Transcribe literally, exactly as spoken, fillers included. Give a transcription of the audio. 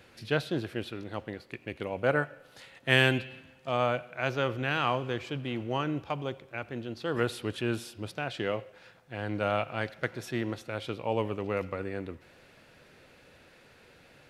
suggestions if you're interested in helping us get, make it all better. And uh, as of now, there should be one public App Engine service, which is Mustachio. And uh, I expect to see mustaches all over the web by the end of